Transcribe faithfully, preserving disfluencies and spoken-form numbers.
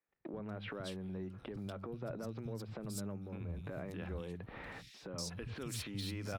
one last ride and they give him Knuckles. That, that was more of a sentimental moment that I enjoyed. Yeah. So it's so cheesy though.